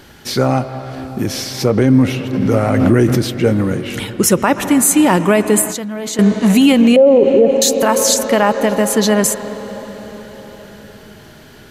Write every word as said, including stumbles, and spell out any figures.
Sabemos da Greatest Generation. O seu pai pertencia à Greatest Generation. Via nele esses traços de caráter dessa geração.